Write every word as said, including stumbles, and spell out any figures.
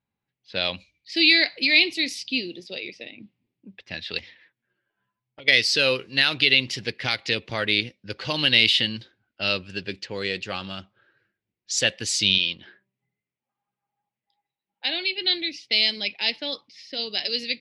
So. So your your answer is skewed, is what you're saying. Potentially. Okay, so now getting to the cocktail party, the culmination of the Victoria drama. Set the scene. I don't even understand. Like, I felt so bad. It was